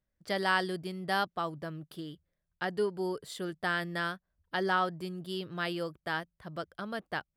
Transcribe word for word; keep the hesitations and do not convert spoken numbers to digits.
ꯖꯂꯥꯂꯨꯗꯗꯤꯟꯗ ꯄꯥꯎꯗꯝꯈꯤ, ꯑꯗꯨꯕꯨ ꯁꯨꯜꯇꯥꯟꯅ ꯑꯂꯥꯎꯗꯗꯤꯟꯒꯤ ꯃꯥꯢꯌꯣꯛꯇ ꯊꯕꯛ ꯑꯃꯇ